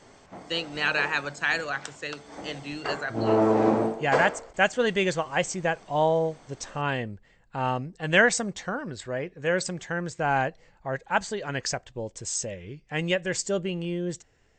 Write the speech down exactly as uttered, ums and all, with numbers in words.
think now that I have a title, I can say and do as I please. Yeah, that's that's really big as well. I see that all the time. Um, and there are some terms, right? There are some terms that are absolutely unacceptable to say, and yet they're still being used